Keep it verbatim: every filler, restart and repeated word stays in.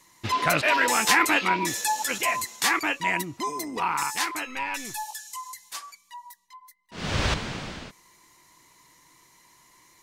Cause everyone, damn it, man, is dead. Damn it, man. Hoo-ah. Damn it, man.